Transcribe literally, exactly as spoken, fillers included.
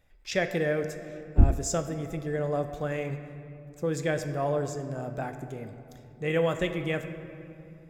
Check it out. Uh, if it's something you think you're going to love playing, throw these guys some dollars and uh, back the game. Nate, I want to thank you again.